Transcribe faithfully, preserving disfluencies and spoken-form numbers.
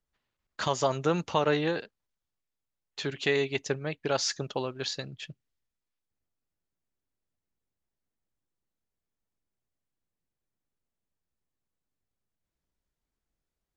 Kazandığın parayı Türkiye'ye getirmek biraz sıkıntı olabilir senin için.